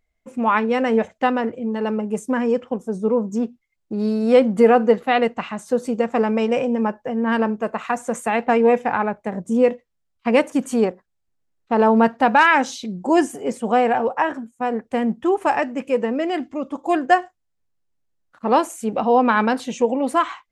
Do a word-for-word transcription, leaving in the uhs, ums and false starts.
معينة يحتمل ان لما جسمها يدخل في الظروف دي يدي رد الفعل التحسسي ده، فلما يلاقي ان ما انها لم تتحسس ساعتها يوافق على التخدير. حاجات كتير. فلو ما اتبعش جزء صغير او اغفل تنتوفة قد كده من البروتوكول ده، خلاص يبقى هو ما عملش شغله صح.